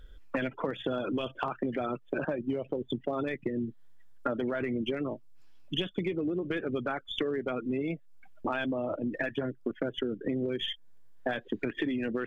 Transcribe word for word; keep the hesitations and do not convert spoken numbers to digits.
and of course, uh, love talking about uh, U F O Symphonic and uh, the writing in general. Just to give a little bit of a backstory about me, I'm uh, an adjunct professor of English at Pacific University